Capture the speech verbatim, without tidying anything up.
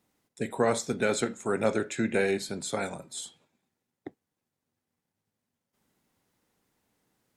They crossed the desert for another two days in silence.